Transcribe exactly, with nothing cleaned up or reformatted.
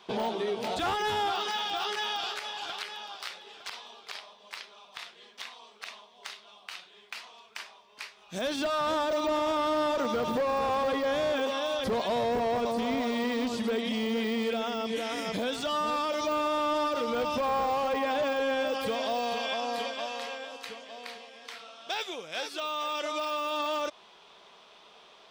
जाना हजार بار به پای تو آتیش بگیرم هزار بار به پای تو بگو هزار بار